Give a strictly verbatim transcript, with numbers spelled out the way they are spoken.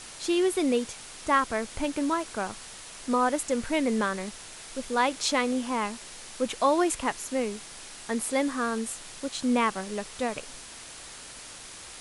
She was a neat, dapper, pink and white girl, modest and prim in manner, with light shiny hair, which always kept smooth, and slim hands, which never looked dirty.